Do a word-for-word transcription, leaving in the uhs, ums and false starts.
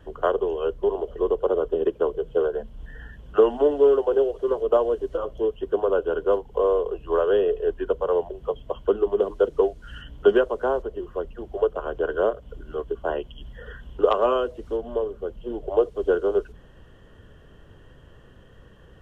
Cardo, el turno se lo para la teoría de Severe. No mungo no manejo una joda de tazo, chica mala jargam, jurave, edita para munca, para no me han perdido. No había para casa que faquiu como ta jarga, no te faiki. No haga chico más faquiu como ta jarga no